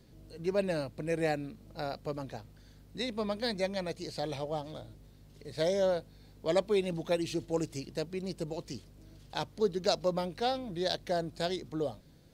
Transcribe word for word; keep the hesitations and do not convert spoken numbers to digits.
Di mana pendirian uh, pembangkang? Jadi pembangkang jangan nanti salah orang lah. Saya, walaupun ini bukan isu politik, tapi ini terbukti. Apa juga pembangkang, dia akan cari peluang.